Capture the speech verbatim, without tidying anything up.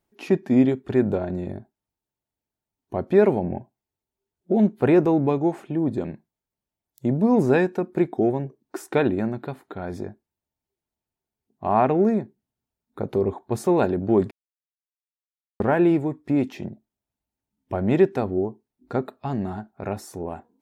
четыре предания. По первому, он предал богов людям и был за это прикован к скале на Кавказе. А орлы, которых посылали боги, брали его печень по мере того, как она росла.